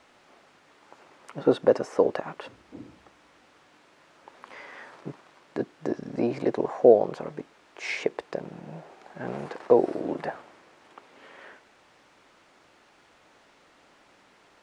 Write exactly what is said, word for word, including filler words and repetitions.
This was better thought out. The, the, these little horns are a bit chipped and, and old.